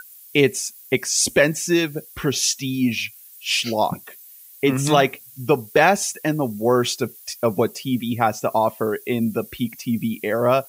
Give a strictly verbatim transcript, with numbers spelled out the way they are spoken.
It's expensive prestige schlock. It's mm-hmm. like the best and the worst of of what T V has to offer in the peak T V era.